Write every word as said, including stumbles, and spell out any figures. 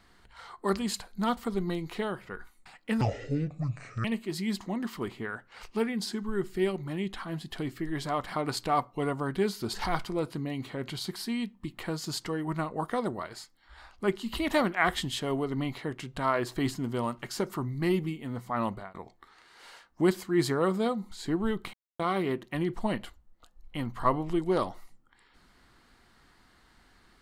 Or at least, not for the main character. And the whole mechanic is used wonderfully here, letting Subaru fail many times until he figures out how to stop whatever it is this have to let the main character succeed because the story would not work otherwise. Like, you can't have an action show where the main character dies facing the villain, except for maybe in the final battle. With three zero, though, Subaru can die at any point, and probably will.